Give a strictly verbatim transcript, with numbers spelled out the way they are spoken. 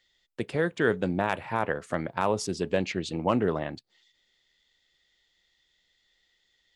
The character of the Mad Hatter from Alice's Adventures in Wonderland